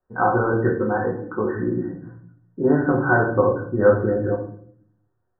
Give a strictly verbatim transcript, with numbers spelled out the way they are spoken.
other diplomatic negotiations. Even from Harrisburg, the airplanes of